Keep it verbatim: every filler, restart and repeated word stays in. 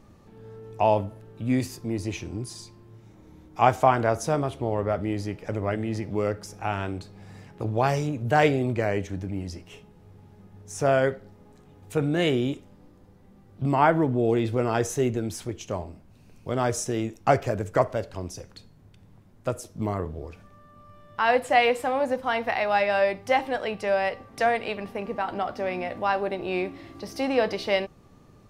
of youth musicians, I find out so much more about music and the way music works and the way they engage with the music. So for me, my reward is when I see them switched on. When I see, okay, they've got that concept. That's my reward. I would say if someone was applying for A Y O, definitely do it. Don't even think about not doing it. Why wouldn't you? Just do the audition.